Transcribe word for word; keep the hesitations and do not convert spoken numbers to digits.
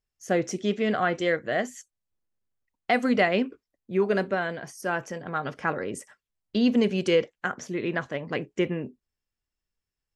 So to give you an idea of this, every day you're going to burn a certain amount of calories, even if you did absolutely nothing, like didn't